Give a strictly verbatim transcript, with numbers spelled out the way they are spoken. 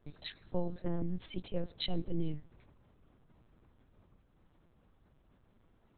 Falls and City of Champagne.